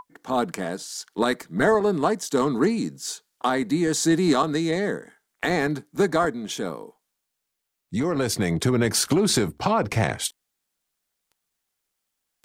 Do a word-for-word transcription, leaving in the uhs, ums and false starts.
podcasts like Marilyn Lightstone Reads, Idea City on the Air, and The Garden Show. You're listening to an exclusive podcast